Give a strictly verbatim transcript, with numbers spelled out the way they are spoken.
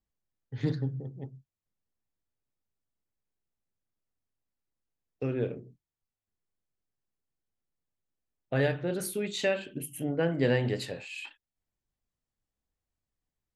Soruyorum. Ayakları su içer, üstünden gelen geçer.